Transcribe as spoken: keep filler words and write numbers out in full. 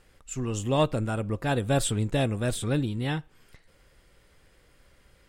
sullo slot, andare a bloccare verso l'interno, verso la linea,